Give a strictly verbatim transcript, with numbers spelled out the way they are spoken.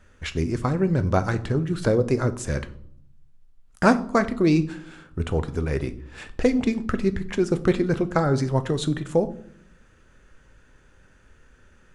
Especially if I remember I told you so at the outset." "I quite agree," retorted the lady. "Painting pretty pictures of pretty little cows is what you're suited for."